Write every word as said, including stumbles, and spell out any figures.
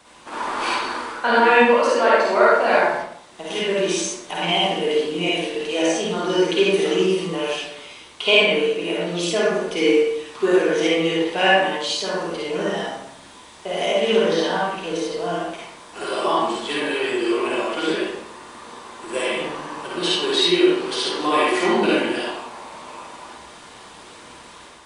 And Mary, what's it like to work there? Everybody's, I mean, everybody knew everybody. I seen although the kids are leaving their Kennedy, I mean, you still got to, whoever was in your department, you still got to know them. Uh, everyone was a happy place to work. As a land, generally the only electricity. Then, and this place here was supplied from there now.